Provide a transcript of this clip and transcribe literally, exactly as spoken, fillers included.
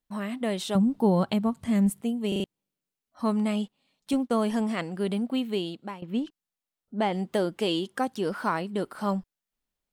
Hóa đời sống của Epoch Times tiếng Việt. Hôm nay, chúng tôi hân hạnh gửi đến quý vị bài viết Bệnh tự kỷ có chữa khỏi được không?